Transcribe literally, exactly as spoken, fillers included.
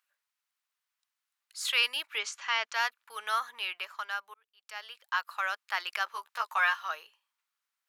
শ্ৰেণী পৃষ্ঠা এটাত পুনঃ নিৰ্দেশনাবোৰ ইটালিক আখৰত তালিকাভুক্ত কৰা হয়।